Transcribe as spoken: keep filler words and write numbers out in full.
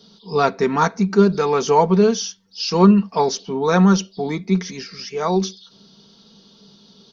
La temàtica de les obres són els problemes polítics i socials.